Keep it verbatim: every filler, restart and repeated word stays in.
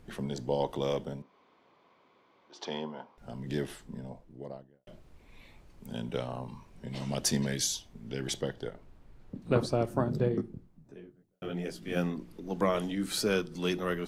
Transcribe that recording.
from this ball club and this team, and I'm gonna give, you know, what I got. And, um, you know, my teammates, they respect that. Left side front, Dave. Dave, on E S P N, LeBron, you've said late in the regular